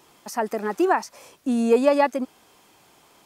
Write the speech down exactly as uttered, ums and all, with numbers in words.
alternativas y ella ya tenía